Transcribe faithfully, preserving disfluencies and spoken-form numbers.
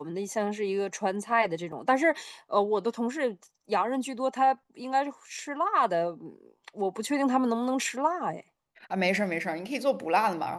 我们的像是一个川菜的这种，但是呃，我的同事洋人居多，他应该是吃辣的，我不确定他们能不能吃辣哎。啊，没事没事，你可以做不辣的嘛，